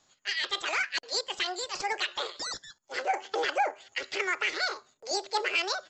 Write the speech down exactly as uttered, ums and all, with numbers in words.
अच्छा चलो गीत संगीत शुरू करते हैं। लाडू लाडू अच्छा मौका है गीत के बहाने